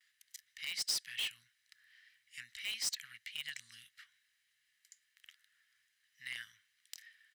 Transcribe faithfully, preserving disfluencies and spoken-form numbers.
paste special, and paste a repeated loop. Now,